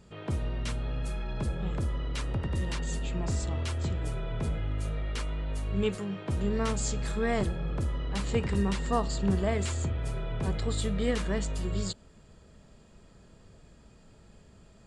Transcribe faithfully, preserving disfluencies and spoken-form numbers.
Je m'en sortirai. Mais bon, l'humain si cruel a fait que ma force me laisse. À trop subir reste le visu.